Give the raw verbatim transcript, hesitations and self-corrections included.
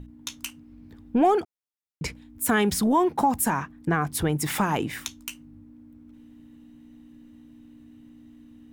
one hundred times one quarter na twenty-five.